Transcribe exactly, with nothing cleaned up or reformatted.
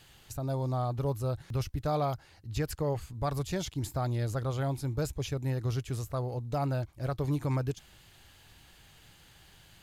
stanęło na drodze do szpitala. Dziecko w bardzo ciężkim stanie, zagrażającym bezpośrednio jego życiu, zostało oddane ratownikom medycznym.